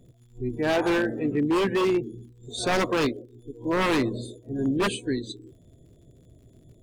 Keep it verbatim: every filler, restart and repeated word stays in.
We gather in community to celebrate the glories and the mysteries